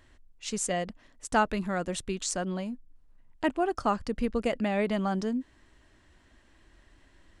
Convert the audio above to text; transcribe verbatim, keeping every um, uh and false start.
she said, stopping her other speech suddenly. "At what o'clock do people get married in London?"